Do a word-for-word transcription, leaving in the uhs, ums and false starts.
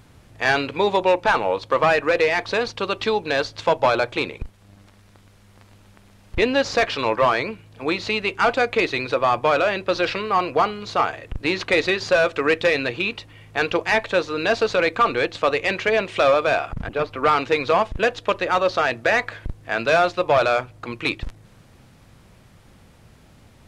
And movable panels provide ready access to the tube nests for boiler cleaning. In this sectional drawing, we see the outer casings of our boiler in position on one side. These cases serve to retain the heat and to act as the necessary conduits for the entry and flow of air. And just to round things off, let's put the other side back, and there's the boiler complete.